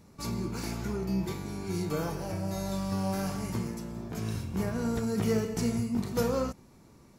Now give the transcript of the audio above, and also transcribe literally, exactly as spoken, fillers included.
Wouldn't be right. Now getting close.